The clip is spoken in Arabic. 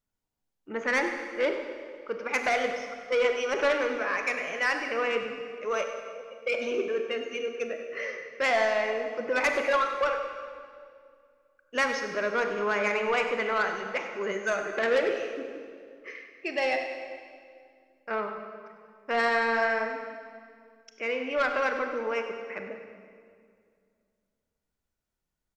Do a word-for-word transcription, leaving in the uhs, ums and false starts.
مثلا ايه، كنت بحب اقلد الشخصيه دي مثلا، كان انا عندي الهوايه دي، هوايه التقليد والتمثيل وكده، فكنت بحب كده وانا. لا مش للدرجه دي، هو يعني هوايه كده اللي هو الضحك والهزار، فاهماني؟ كده يعني. اه. ف يعني دي يعتبر برضو هوايه كنت بحبها.